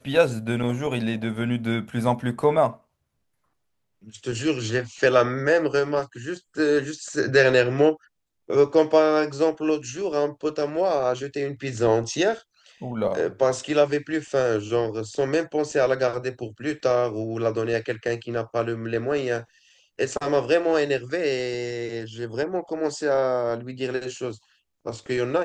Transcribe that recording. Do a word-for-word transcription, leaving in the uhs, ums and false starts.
pillage de nos jours, il est devenu de plus en plus commun. Je te jure, j'ai fait la même remarque juste, euh, juste dernièrement. Euh, comme par exemple, l'autre jour, un pote à moi a jeté une pizza entière euh, Oula. parce qu'il avait plus faim, genre sans même penser à la garder pour plus tard ou la donner à quelqu'un qui n'a pas le- les moyens. Et ça m'a vraiment énervé et j'ai vraiment commencé à lui dire les choses. Parce qu'il y en a,